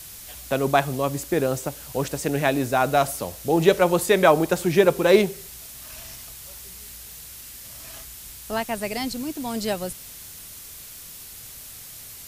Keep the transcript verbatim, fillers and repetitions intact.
Está no bairro Nova Esperança, onde está sendo realizada a ação. Bom dia para você, Mel. Muita sujeira por aí? Olá, Casagrande. Muito bom dia a você.